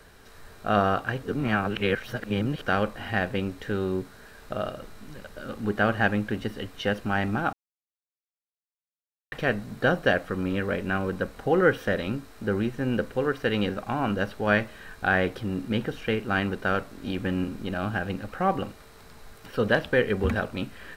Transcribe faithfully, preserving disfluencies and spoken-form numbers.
Uh, I think there's a game without having to uh, without having to just adjust my mouse. Cat does that for me right now with the polar setting. The reason the polar setting is on, that's why I can make a straight line without even, you know, having a problem. So that's where it will help me.